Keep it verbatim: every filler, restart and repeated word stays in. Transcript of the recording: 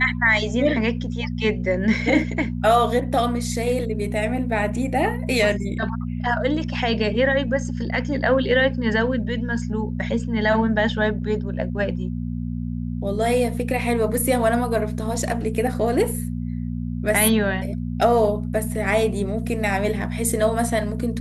احنا عايزين غير حاجات كتير جدا. غير اه غير طقم الشاي اللي بيتعمل بعديه ده بصي طب يعني. هقول لك حاجة، ايه رأيك بس في الأكل الأول، ايه رأيك نزود بيض مسلوق بحيث نلون بقى شوية بيض والأجواء دي؟ والله هي فكرة حلوة. بصي هو انا ما جربتهاش قبل كده خالص، بس ايوه. اه بس عادي ممكن نعملها بحيث ان هو مثلا ممكن